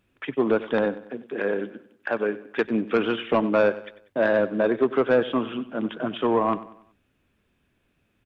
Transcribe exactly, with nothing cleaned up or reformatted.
people that uh, uh, have a, getting visits from uh, uh, medical professionals and, and so on.